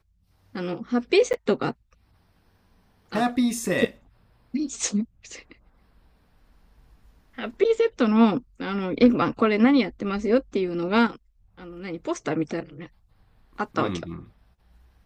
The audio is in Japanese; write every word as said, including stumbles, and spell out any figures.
あの、ハッピーセットが、あ、ハッピーセ何それハッピーセットの、あの、え、まあ、これ何やってますよっていうのが、あの、何、ポスターみたいなのね、あっー。うたわけよ。ん